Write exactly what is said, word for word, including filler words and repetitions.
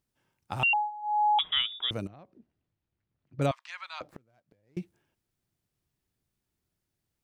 I've given up, but I've given up for that day.